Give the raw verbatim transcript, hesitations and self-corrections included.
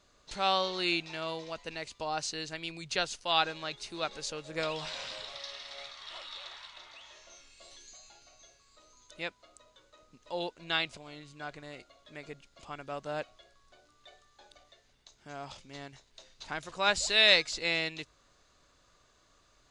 probably know what the next boss is. I mean, we just fought him like two episodes ago. Yep. Oh, nine points. Not gonna make a pun about that. Oh, man. Time for class six, and